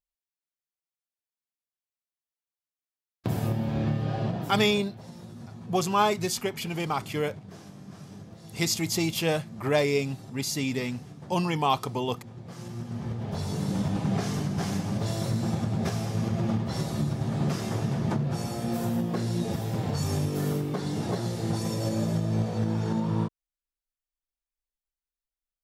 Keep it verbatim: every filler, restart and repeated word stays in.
I mean, was my description of him accurate? History teacher, greying, receding, unremarkable look.